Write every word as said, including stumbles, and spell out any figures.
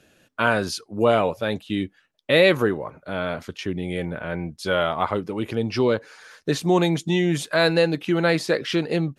as well. Thank you, everyone, uh, for tuning in, and uh, I hope that we can enjoy this morning's news and then the Q and A section in